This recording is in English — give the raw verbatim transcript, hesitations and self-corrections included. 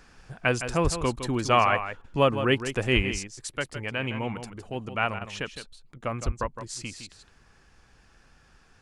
As, As telescoped to his eye, Blood raked the haze, expecting at any moment to behold the battling ships. The guns abruptly ceased.